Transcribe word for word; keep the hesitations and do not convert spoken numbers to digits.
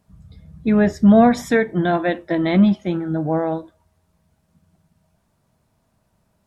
He was more certain of it than anything in the world.